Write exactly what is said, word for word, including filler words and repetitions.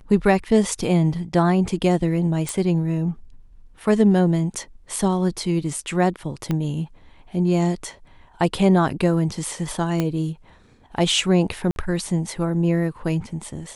We breakfast and dine together in my sitting room. For the moment, solitude is dreadful to me, and yet I cannot go into society. I shrink from persons who are mere acquaintances.